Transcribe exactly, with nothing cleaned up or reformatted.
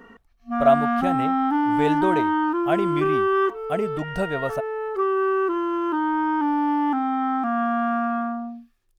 प्रामुख्याने वेलदोडे आणि मिरी आणि दुग्ध व्यवसाय